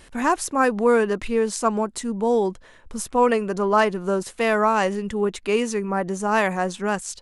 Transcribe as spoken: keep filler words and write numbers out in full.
Perhaps my word appears somewhat too bold, postponing the delight of those fair eyes into which gazing my desire has rest.